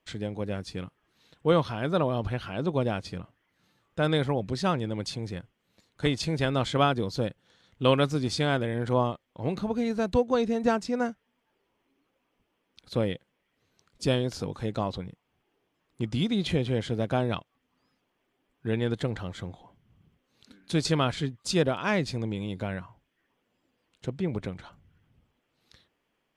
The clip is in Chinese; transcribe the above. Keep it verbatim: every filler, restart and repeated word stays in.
时间过假期了，我有孩子了，我要陪孩子过假期了。但那个时候我不像你那么清闲，可以清闲到十八九岁，搂着自己心爱的人说，我们可不可以再多过一天假期呢？所以鉴于此，我可以告诉你，你的的确确是在干扰人家的正常生活，最起码是借着爱情的名义干扰，这并不正常。